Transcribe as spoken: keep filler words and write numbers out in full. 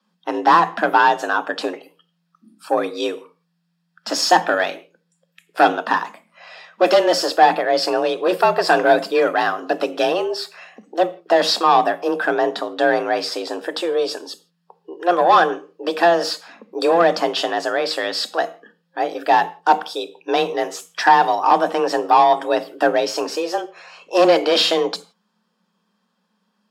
And that provides an opportunity for you to separate from the pack. Within This Is Bracket Racing Elite, we focus on growth year-round, but the gains, they're, they're small, they're incremental during race season for two reasons. Number one, because your attention as a racer is split, right? You've got upkeep, maintenance, travel, all the things involved with the racing season, in addition to